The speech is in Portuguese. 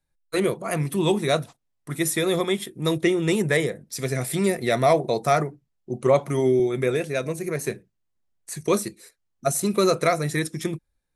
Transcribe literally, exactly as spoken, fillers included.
Aí, meu, ah, é muito louco, tá ligado? Porque esse ano eu realmente não tenho nem ideia se vai ser Rafinha, Yamal, Lautaro, o próprio Embele, tá ligado? Não sei o que vai ser. Se fosse há cinco anos atrás, a gente estaria discutindo.